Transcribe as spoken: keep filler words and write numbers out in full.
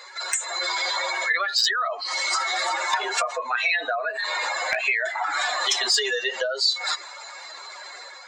Pretty much zero. If I put my hand on it right here, you can see that it does